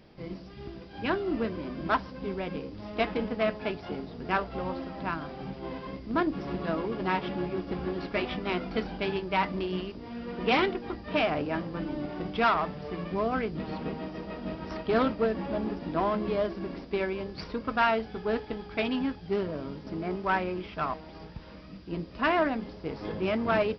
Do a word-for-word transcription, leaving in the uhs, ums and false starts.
Young women must be ready to step into their places without loss of time. Months ago, the National Youth Administration, anticipating that need, began to prepare young women for jobs in war industries. Skilled workmen with long years of experience supervised the work and training of girls in N Y A shops. The entire emphasis of the N Y A